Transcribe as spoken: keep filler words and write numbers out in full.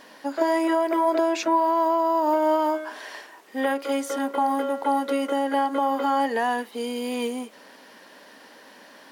Rayonnons de joie, le Christ nous conduit de la mort à la vie.